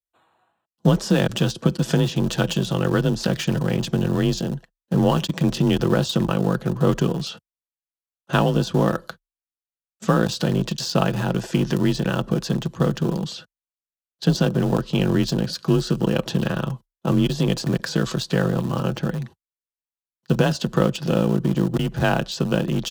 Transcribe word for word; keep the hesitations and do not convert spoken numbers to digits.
Let's say I've just put the finishing touches on a rhythm section arrangement in Reason and want to continue the rest of my work in Pro Tools. How will this work? First, I need to decide how to feed the Reason outputs into Pro Tools. Since I've been working in Reason exclusively up to now, I'm using its mixer for stereo monitoring. The best approach, though, would be to repatch so that each